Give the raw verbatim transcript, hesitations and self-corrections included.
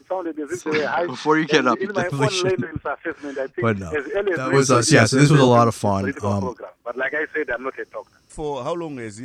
Before you get up, you definitely should. But no, that was us. Yes, this was a lot of fun. Um, but like I said, I'm not a doctor. For how long is it?